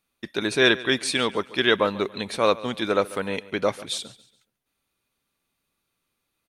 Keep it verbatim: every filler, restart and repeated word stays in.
Digitaliseerib kõik sinu poolt kirja pandu ning saadab nutitelefoni või tahvlisse.